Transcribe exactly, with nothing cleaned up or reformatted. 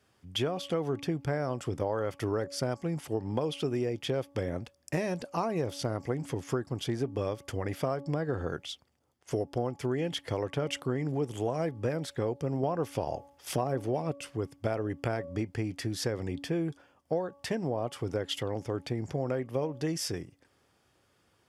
Just over two pounds with R F direct sampling for most of the H F band and I F sampling for frequencies above twenty-five megahertz. four point three inch color touchscreen with live band scope and waterfall, five watts with battery pack B P two seventy-two or ten watts with external thirteen point eight volt D C.